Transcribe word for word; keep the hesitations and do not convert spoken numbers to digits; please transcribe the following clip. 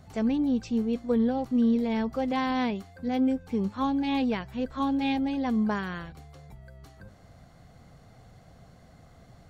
จะไม่มีชีวิตบนโลกนี้แล้วก็ได้และนึกถึงพ่อแม่อยากให้พ่อแม่ไม่ลำบาก